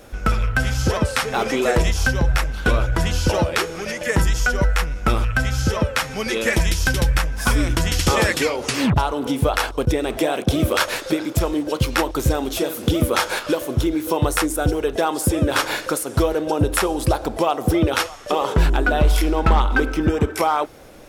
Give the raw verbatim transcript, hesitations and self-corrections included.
I be like, what? Uh, yo, I don't give up, but then I gotta give her. Baby, tell me what you want, cause I'm a chef forgiver. Love forgive me for my sins, I know that I'm a sinner. Cause I got them on the toes like a ballerina. Uh, I like you know ma, make you know the pride.